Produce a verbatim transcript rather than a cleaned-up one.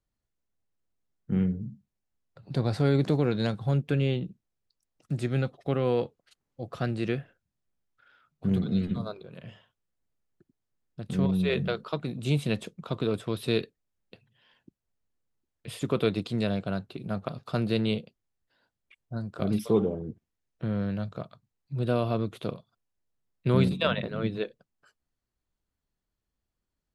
うん。とかそういうところでなんか本当に自分の心を感じるこうん。とが重要なんだよね。う調整、だん。から各人生のちょ角度を調整することができるんじゃないかなっていう、なんか完全になんか、ありそうだよね。うん、なんか無駄を省くと、ノイうん。ズだよね、ノイズ。